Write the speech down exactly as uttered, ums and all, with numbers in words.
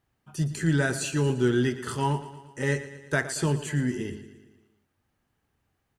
L'articulation de l'écran est accentuée.